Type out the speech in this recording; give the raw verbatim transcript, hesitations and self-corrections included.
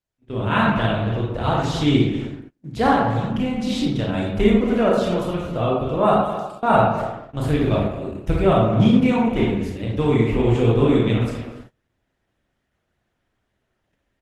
なんみたいなことってあるし、じゃあ人間自身じゃないっていうことで、私もその人と会うことは、まあ、まあ、そういう時は人間を見ているんですね。どういう表情、どういう目の付け方。